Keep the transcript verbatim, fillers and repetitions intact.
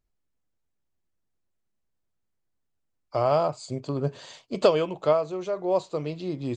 Ah, sim, tudo bem. Então, eu no caso, eu já gosto também de, de